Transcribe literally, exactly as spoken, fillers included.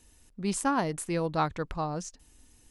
Besides, the old doctor paused,